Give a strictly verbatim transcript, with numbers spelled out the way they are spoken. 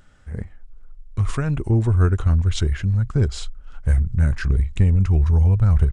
A friend overheard a conversation like this, and naturally came and told her all about it.